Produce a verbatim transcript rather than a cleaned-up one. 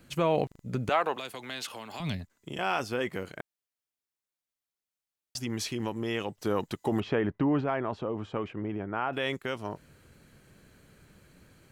is wel op, daardoor blijven ook mensen gewoon hangen. Ja, zeker. Die misschien wat meer op de, op de commerciële toer zijn als ze over social media nadenken. Van...